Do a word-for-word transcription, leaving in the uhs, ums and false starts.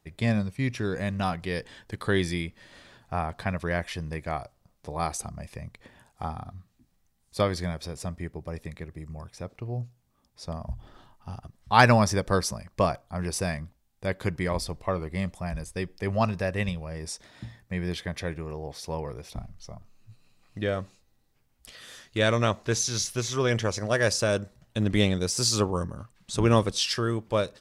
again in the future and not get the crazy uh, kind of reaction they got the last time, I think. Um, it's obviously going to upset some people, but I think it'll be more acceptable. So um, I don't want to see that personally, but I'm just saying that could be also part of their game plan is they, they wanted that anyways. Maybe they're just going to try to do it a little slower this time. So, yeah. Yeah, I don't know. This is, this is really interesting. Like I said in the beginning of this, this is a rumor. So we don't know if it's true, but